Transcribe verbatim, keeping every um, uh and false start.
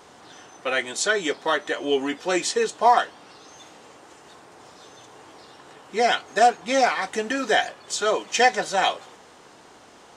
But I can sell you a part that will replace his part. Yeah, that, yeah, I can do that. So, check us out.